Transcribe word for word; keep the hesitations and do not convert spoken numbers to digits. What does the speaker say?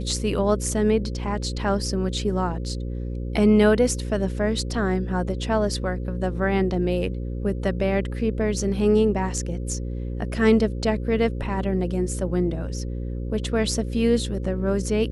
reached the old semi-detached house in which he lodged, and noticed for the first time how the trellis work of the veranda made, with the bared creepers and hanging baskets, a kind of decorative pattern against the windows, which were suffused with a roseate